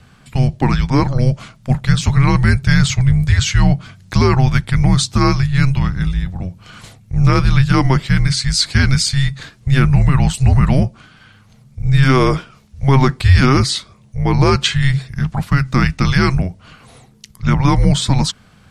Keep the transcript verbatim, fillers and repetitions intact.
para ayudarlo, porque eso generalmente es un indicio claro de que no está leyendo el libro. Nadie le llama Génesis Génesis, ni a Números Número, ni a Malaquías Malachi, el profeta italiano. Le hablamos a las